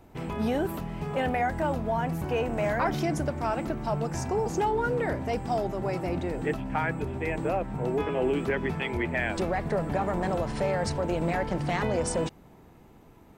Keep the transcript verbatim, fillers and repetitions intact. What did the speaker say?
Youth in America wants gay marriage. Our kids are the product of public schools. No wonder they poll the way they do. It's time to stand up or we're going to lose everything we have. Director of Governmental Affairs for the American Family Association.